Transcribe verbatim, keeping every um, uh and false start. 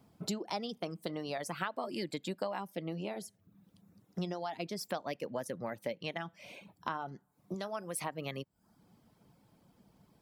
do anything for New Year's. How about you? Did you go out for New Year's? You know what? I just felt like it wasn't worth it, you know? Um, no one was having any